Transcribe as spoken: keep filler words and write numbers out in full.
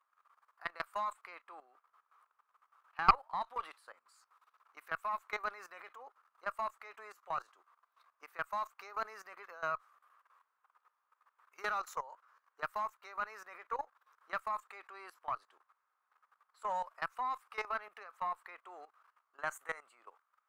and f of k two have opposite signs. If f of k one is negative, f of k two is positive. If f of k one is negative, uh, here also f of k one is negative, f of k two is positive. So f of k one into f of k two less than zero.